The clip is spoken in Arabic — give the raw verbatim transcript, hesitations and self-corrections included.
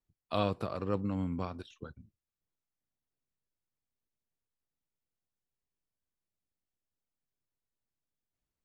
اه تقربنا من بعض شوية.